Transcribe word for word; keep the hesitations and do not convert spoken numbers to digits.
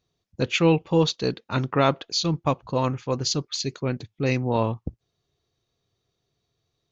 The troll posted and grabbed some popcorn for the subsequent flame war.